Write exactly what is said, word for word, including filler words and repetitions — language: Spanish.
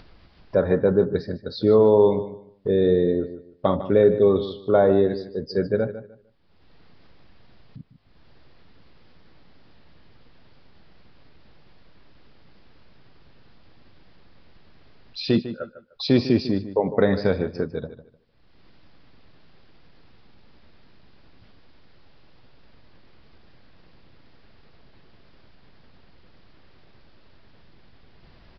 tarjetas de presentación, eh, panfletos, flyers, etcétera. Sí, sí, sí, sí, con prensas, etcétera.